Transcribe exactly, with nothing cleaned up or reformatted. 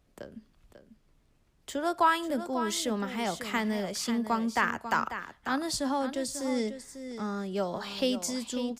的。除了光阴的故事，我们还有看那个星光大道，然后那时候就是嗯、呃、有黑蜘蛛